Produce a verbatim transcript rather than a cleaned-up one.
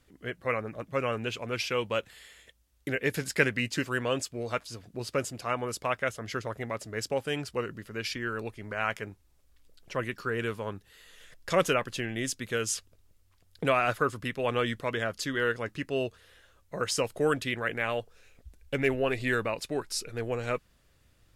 put on put on this on this show, but you know, if it's going to be two, three months, we'll have to, we'll spend some time on this podcast, I'm sure, talking about some baseball things, whether it be for this year or looking back, and try to get creative on content opportunities, because, you know, I've heard from people, I know you probably have too, Eric, like people are self-quarantined right now and they want to hear about sports and they want to have